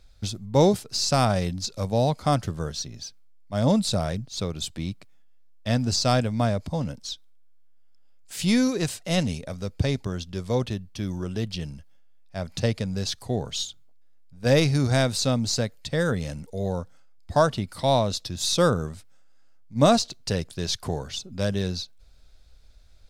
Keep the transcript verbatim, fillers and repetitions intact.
both sides of all controversies, my own side, so to speak, and the side of my opponents. Few, if any, of the papers devoted to religion have taken this course. They who have some sectarian or party cause to serve must take this course, that is,